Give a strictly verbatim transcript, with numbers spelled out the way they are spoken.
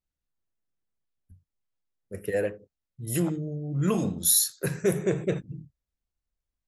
Como é que era? You lose.